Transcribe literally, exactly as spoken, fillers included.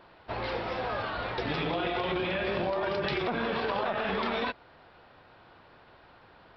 Anybody moving in towards the finish line?